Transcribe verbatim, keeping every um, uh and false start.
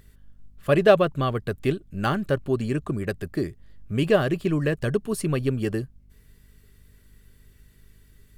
ஃபரிதாபாத் மாவட்டத்தில் நான் தற்போது இருக்கும் இடத்துக்கு மிக அருகிலுள்ள தடுப்பூசி மையம் எது?